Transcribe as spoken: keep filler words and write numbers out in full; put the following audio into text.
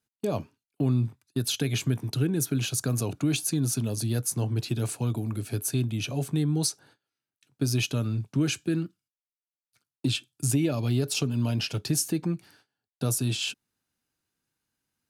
Ja, und jetzt stecke ich mittendrin. Jetzt will ich das Ganze auch durchziehen. Es sind also jetzt noch mit jeder Folge ungefähr zehn, die ich aufnehmen muss, bis ich dann durch bin. Ich sehe aber jetzt schon in meinen Statistiken, dass ich